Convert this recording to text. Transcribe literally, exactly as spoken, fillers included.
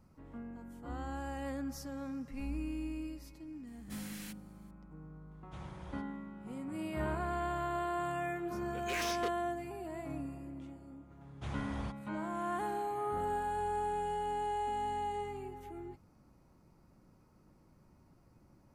I'll find some peace tonight in the arms of the angel. Fly away from